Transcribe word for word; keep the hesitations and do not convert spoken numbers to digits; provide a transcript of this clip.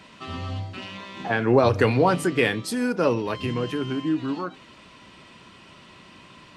And welcome once again to the Lucky Mojo Hoodoo Brewer